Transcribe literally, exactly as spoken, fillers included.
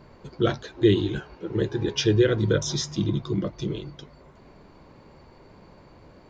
Black Gale permette di accedere a diversi stili di combattimento.